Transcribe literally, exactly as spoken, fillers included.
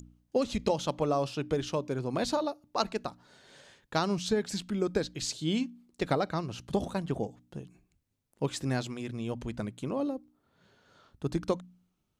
Όχι τόσα πολλά όσο οι περισσότεροι εδώ μέσα, αλλά αρκετά. Κάνουν σεξ στις πιλωτές. Ισχύει και καλά κάνουν. Το έχω κάνει κι εγώ. Όχι στη Νέα Σμύρνη όπου ήταν εκείνο, αλλά το TikTok